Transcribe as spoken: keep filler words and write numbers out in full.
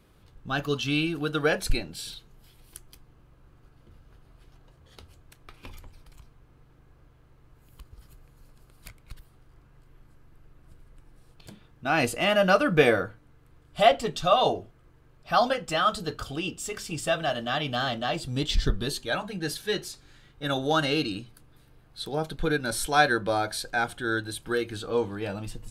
Michael G. with the Redskins. Nice. And another Bear. Head to toe. Helmet down to the cleat. sixty-seven out of ninety-nine. Nice Mitch Trubisky. I don't think this fits in a one eighty. So we'll have to put it in a slider box after this break is over. Yeah, let me set this.